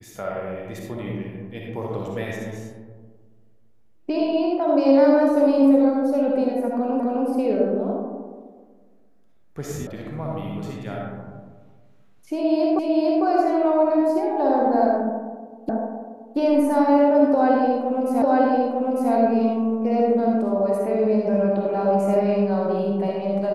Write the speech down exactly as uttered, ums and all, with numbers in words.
Está eh, disponible eh, por dos meses. Sí, también además en Instagram solo tienes a cono- conocidos, ¿no? Pues sí, tiene como amigos y ya, ¿no? Sí, sí, puede ser una buena opción, la verdad. Quién sabe, de pronto alguien conoce, a alguien conoce a alguien que de pronto esté viviendo en otro lado y se venga ahorita y mientras